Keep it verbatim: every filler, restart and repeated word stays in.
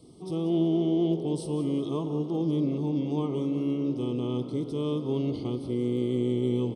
تنقص الأرض منهم وعندنا كتاب حفيظ